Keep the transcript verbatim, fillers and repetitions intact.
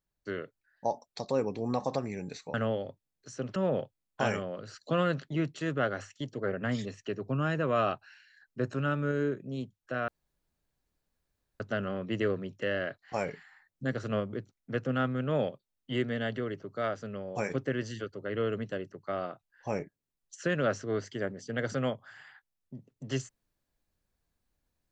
。あ、例えばどんな方見るんですか？あの、それと、あはい。の、この YouTuber が好きとかいうのはないんですけど、この間はベトナムに行った方のビデオを見て、はい。なんかそのベ、ベトナムの有名な料理とか、そのはい。ホテル事情とかいろいろ見たりとか、はい。そういうのがすごい好きなんですよ。なんかその、実